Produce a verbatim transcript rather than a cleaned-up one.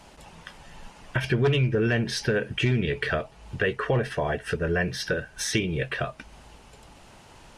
After winning the Leinster Junior Cup, they qualified for the Leinster Senior Cup.